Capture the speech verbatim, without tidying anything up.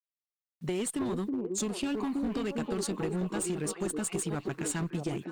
De este modo, surgió el conjunto de catorce preguntas y respuestas que Sivapakasam Pillai